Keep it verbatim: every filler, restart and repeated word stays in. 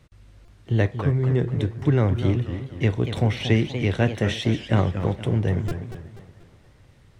La commune de Poulainville est retranchée et rattachée à un canton d'Amiens.